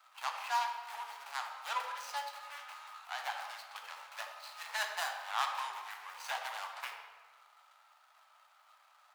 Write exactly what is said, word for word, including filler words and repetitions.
Jump shot? Little bit of sense with me? I got at least put you on the bench. I'm moving you for a second.